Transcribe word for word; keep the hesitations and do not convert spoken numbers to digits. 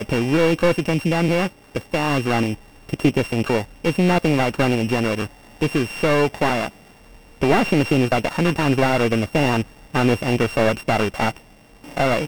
Pay really close attention down here. The fan is running to keep this thing cool. It's nothing like running a generator. This is so quiet. The washing machine is like a hundred times louder than the fan on this Anker Solix battery pack. Alright,